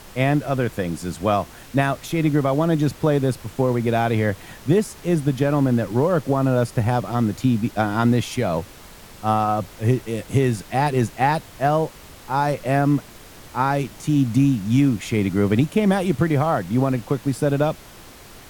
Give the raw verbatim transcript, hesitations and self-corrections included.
and other things as well. Now, Shady Group, I want to just play this before we get out of here. This is the gentleman that Rorik wanted us to have on the T V, uh, on this show. Uh, his, his at is at L I M I T D U, Shady Groove, and he came at you pretty hard. You want to quickly set it up?